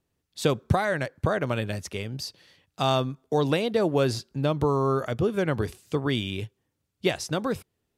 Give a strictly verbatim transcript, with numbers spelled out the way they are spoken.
So prior prior to Monday night's games, um, Orlando was number, I believe they're number three. Yes, number th-